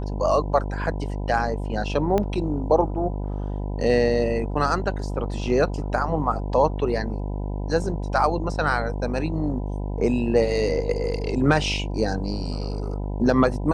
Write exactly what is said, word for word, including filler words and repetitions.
بتبقى أكبر تحدي في التعافي؟ عشان ممكن برضو آه، يكون عندك استراتيجيات للتعامل مع التوتر. يعني لازم تتعود مثلا على تمارين ال- المشي. يعني لما